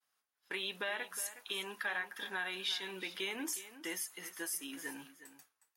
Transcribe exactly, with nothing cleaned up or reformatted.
Friedberg's in-character narration begins: "This is the season".